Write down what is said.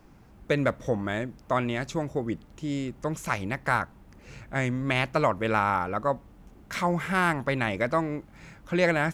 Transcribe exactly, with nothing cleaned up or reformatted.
เป็นแบบผมไหมตอนนี้ช่วงโควิดที่ต้องใส่หน้ากากไอ้แมสตลอดเวลาแล้วก็เข้าห้างไปไหนก็ต้องเขาเรียกนะ